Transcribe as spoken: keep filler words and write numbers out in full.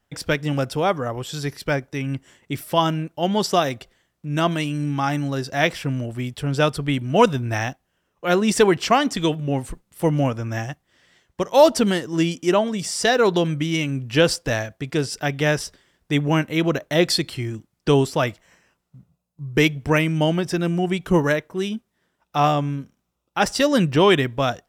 expecting whatsoever. I was just expecting a fun, almost like numbing, mindless action movie. It turns out to be more than that, or at least they were trying to go more for, for more than that. But ultimately, it only settled on being just that because I guess they weren't able to execute those like big brain moments in the movie correctly. Um, I still enjoyed it, but